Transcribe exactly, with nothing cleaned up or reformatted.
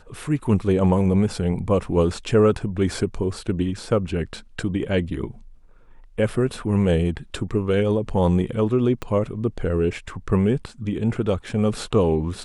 frequently among the missing, but was charitably supposed to be subject to the ague. Efforts were made to prevail upon the elderly part of the parish to permit the introduction of stoves